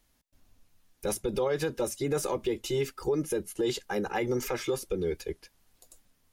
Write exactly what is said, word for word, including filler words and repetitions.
Das bedeutet, dass jedes Objektiv grundsätzlich einen eigenen Verschluss benötigt.